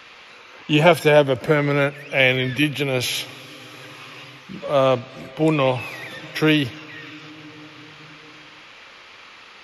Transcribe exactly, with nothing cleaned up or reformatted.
You have to have a permanent and indigenous uh, puno tree